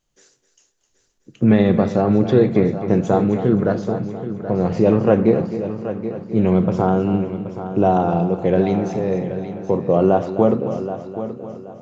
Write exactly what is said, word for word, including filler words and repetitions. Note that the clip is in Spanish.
Me pasaba mucho de que tensaba mucho el brazo cuando hacía los rasgueos y no me pasaban la, lo que era el índice por todas las cuerdas.